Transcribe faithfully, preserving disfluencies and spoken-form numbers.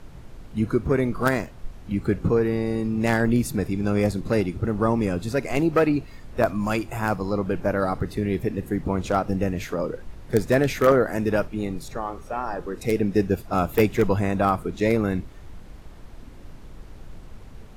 You could put in Grant. You could put in Aaron Nesmith, even though he hasn't played. You could put in Romeo. Just like anybody that might have a little bit better opportunity of hitting a three-point shot than Dennis Schroeder. Because Dennis Schroeder ended up being strong side, where Tatum did the uh, fake dribble handoff with Jalen.